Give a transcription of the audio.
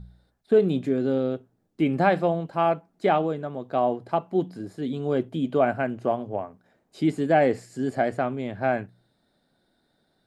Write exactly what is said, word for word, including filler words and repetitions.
所以你觉得鼎泰丰它价位那么高，它不只是因为地段和装潢，其实在食材上面和